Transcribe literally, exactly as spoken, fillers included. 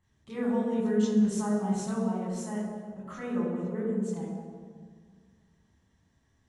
Dear Holy Virgin, beside my stove I have set a cradle with ribbons decked.